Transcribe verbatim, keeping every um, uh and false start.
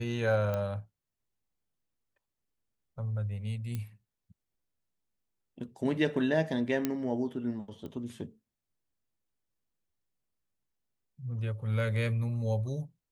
هي محمد هنيدي. الكوميديا كلها كانت جايه من امه وابوه طول المس- طول الفيلم. دي كلها جاية من أمه وأبوه.